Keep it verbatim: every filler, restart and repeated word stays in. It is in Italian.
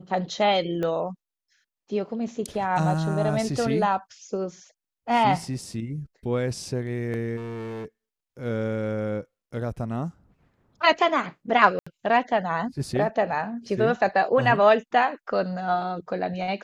cancello. Dio, come si chiama? C'è Ah, sì, veramente un sì. lapsus. Sì, Eh, sì, sì. Può essere eh, Ratanà? Ratanà, bravo, Ratanà, Sì, sì. Ratanà. Ci sono Sì. stata una Ah. volta con, eh, con la mia ex